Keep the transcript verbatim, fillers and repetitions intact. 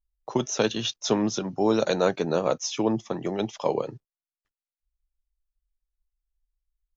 kurzzeitig zum Symbol einer Generation von jungen Frauen.